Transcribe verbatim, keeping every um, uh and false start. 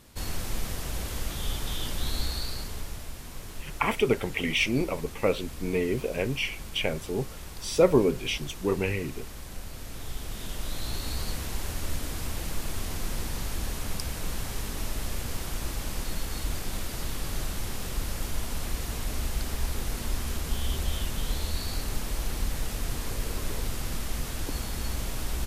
After the completion of the present nave and ch chancel, several additions were made.